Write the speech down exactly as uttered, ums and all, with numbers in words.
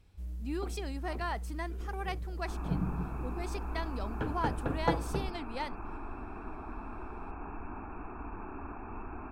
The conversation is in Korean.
뉴욕시 의회가 지난 팔월에 통과시킨 보배식당 영구화 조례안 시행을 위한